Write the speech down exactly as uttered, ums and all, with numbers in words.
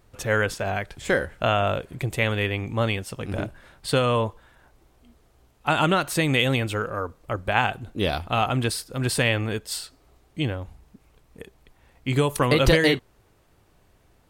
terrorist act. Sure. Uh, contaminating money and stuff like mm-hmm. that. So I, I'm not saying the aliens are, are, are bad. Yeah. Uh, I'm just I'm just saying it's, you know, it, you go from it a d- very... It,